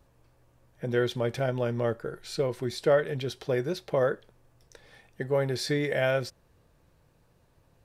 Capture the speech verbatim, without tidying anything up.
And there's my timeline marker. So if we start and just play this part, you're going to see as